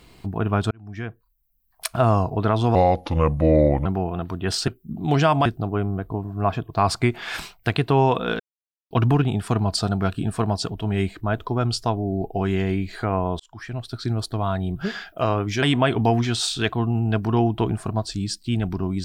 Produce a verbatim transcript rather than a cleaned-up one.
nebo advisory může uh, odrazovat nebo, nebo, nebo děsit, možná mají, nebo jim jako vnášet otázky, tak je to odborní informace nebo jaký informace o tom jejich majetkovém stavu, o jejich uh, zkušenostech s investováním, hmm. uh, že mají obavu, že jako nebudou to informací jistí, nebudou jí